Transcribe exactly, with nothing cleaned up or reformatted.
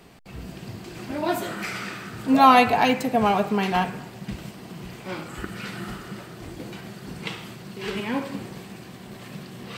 Where was it? No, I, I took him out with my nut. Oh. Everything out?